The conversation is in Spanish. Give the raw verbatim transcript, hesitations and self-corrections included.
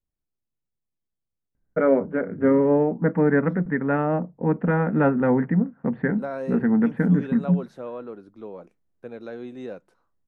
Pero yo, yo- ¿me podría repetir la otra, la, la última opción? La La de segunda opción, influir en la disculpa. bolsa de valores global, tener la habilidad.